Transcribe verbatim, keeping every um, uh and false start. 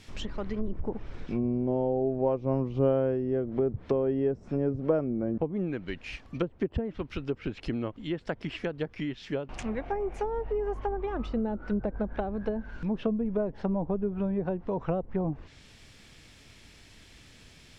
przy chodniku? No uważam, że jakby to jest niezbędne. Powinny być. Bezpieczeństwo przede wszystkim. No. Jest taki świat, jaki jest świat. Wie pani co? Nie zastanawiałam się nad tym tak naprawdę. Muszą być, bo jak samochody będą jechać po ochlapią.